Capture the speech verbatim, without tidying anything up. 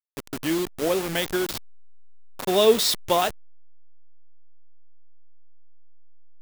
Purdue Boilermakers. Close, but